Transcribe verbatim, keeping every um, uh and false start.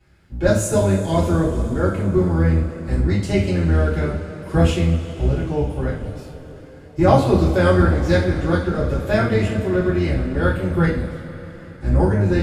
Best-selling author of American Boomerang and Retaking America, Crushing Political Correctness. He also is the founder and executive director of the Foundation for Liberty and American Greatness, an organization